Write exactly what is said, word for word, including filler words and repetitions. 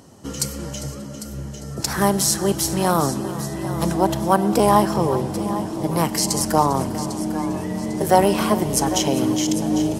Time sweeps me on, and what one day I hold, the next is gone. The very heavens are changed,